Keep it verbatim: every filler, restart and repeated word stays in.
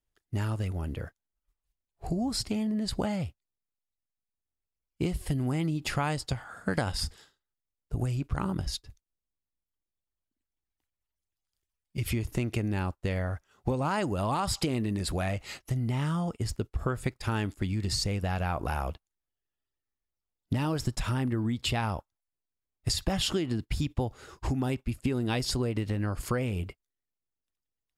Now they wonder, who will stand in his way? If and when he tries to hurt us the way he promised. If you're thinking out there, well, I will, I'll stand in his way, then now is the perfect time for you to say that out loud. Now is the time to reach out, especially to the people who might be feeling isolated and are afraid.